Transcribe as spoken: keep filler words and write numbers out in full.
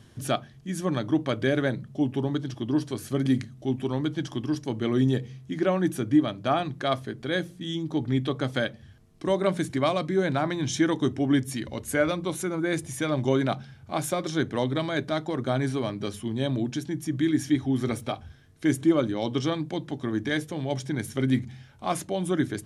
Izvorna grupa Derven, Kulturno-umetničko društvo Svrdljig, Kulturno-umetničko društvo Beloinje, igraonica Divan dan, Kafe Tref i Inkognito kafe. Program festivala bio je namenjen širokoj publici od sedam do sedamdeset sedam godina, a sadržaj programa je tako organizovan da su u njemu učesnici bili svih uzrasta. Festival je održan pod pokroviteljstvom opštine Svrdljig, a sponzori festivala